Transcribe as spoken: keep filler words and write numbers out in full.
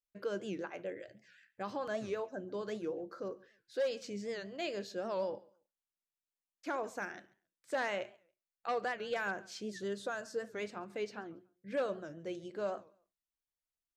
各地来的人，然后呢也有很多的游客，所以其实那个时候跳伞在澳大利亚其实算是非常非常热门的一个